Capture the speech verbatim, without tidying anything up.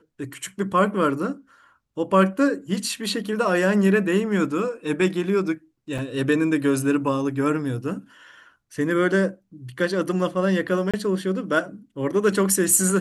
e, küçük bir park vardı. O parkta hiçbir şekilde ayağın yere değmiyordu. Ebe geliyordu. Yani ebenin de gözleri bağlı görmüyordu. Seni böyle birkaç adımla falan yakalamaya çalışıyordu. Ben orada da çok sessiz